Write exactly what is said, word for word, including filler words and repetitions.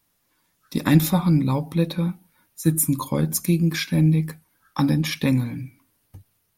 Die einfachen Laubblätter sitzen kreuzgegenständig an den Stängeln.